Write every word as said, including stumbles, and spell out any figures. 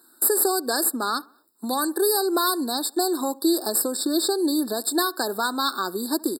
ઓગણીસો દસમાં મોન્ટ્રીયલમાં national hockey એસોસિએશનની રચના કરવામાં આવી હતી.